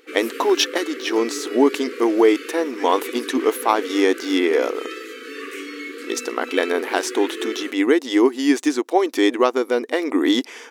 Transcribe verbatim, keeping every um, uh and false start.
and coach Eddie Jones walking away ten months into a five-year deal. Mister McLennan has told two G B Radio he is disappointed rather than angry,